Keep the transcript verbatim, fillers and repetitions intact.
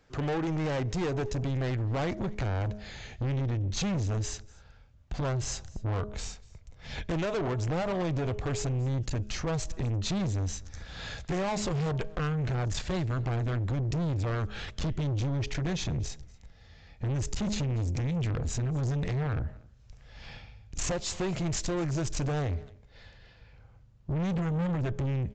promoting the idea that to be made right with God, you needed Jesus plus works. In other words, not only did a person need to trust in Jesus, they also had to earn God's favor by their good deeds or keeping Jewish traditions. And this teaching was dangerous, and it was an error. Such thinking still exists today. We need to remember that being